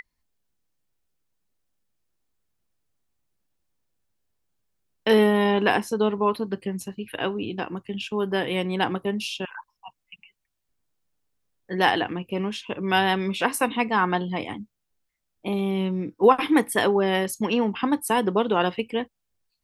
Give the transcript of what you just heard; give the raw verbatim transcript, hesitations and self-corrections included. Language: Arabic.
أه لا، اسد واربع قطط ده كان سخيف قوي. لا ما كانش هو ده يعني، لا ما كانش. لا لا ما كانوش، ما مش احسن حاجة عملها يعني. أم، واحمد س... واسمه ايه، ومحمد سعد برضو على فكرة.